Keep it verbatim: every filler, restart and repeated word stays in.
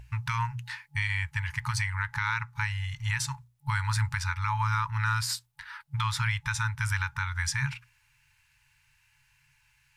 eh, tener que conseguir una carpa y, y eso. Podemos empezar la boda unas dos horitas antes del atardecer.